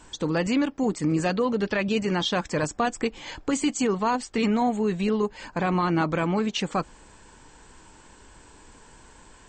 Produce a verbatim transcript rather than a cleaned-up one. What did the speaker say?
что Владимир Путин незадолго до трагедии на шахте Распадской посетил в Австрии новую виллу Романа Абрамовича.